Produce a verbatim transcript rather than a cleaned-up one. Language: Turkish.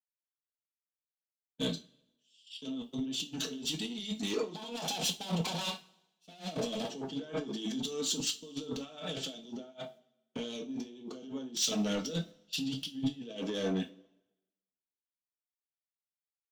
Evet. Şimdi kaleci de iyiydi. O zaman Hatayspor bu kadar daha popüler de değildi. Dolayısıyla futbolda daha efendi, daha e, ne diyelim gariban insanlardı. Şimdiki gibi değillerdi yani.